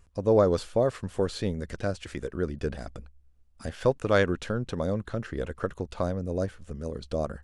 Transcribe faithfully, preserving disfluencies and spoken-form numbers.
Although I was far from foreseeing the catastrophe that really did happen, I felt that I had returned to my own country at a critical time in the life of the miller's daughter.